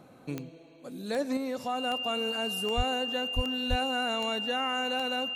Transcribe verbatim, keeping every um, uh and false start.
والذي خلق الأزواج كلها وجعل لكم